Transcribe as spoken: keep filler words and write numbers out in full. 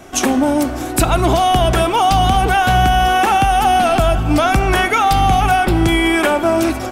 چون من تنها بمانم